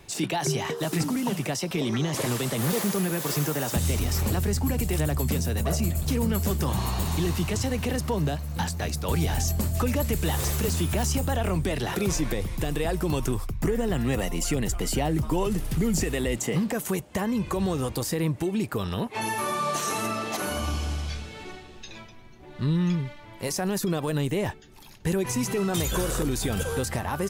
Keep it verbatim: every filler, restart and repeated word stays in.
Eficacia. La frescura y la eficacia que elimina hasta el noventa y nueve punto nueve por ciento de las bacterias. La frescura que te da la confianza de decir, quiero una foto. Y la eficacia de que responda hasta historias. Colgate Plus. Fresficacia para romperla. Príncipe, tan real como tú. Prueba la nueva edición especial Gold Dulce de Leche. Nunca fue tan incómodo toser en público, ¿no? Mmm, esa no es una buena idea. Pero existe una mejor solución. Los jarabes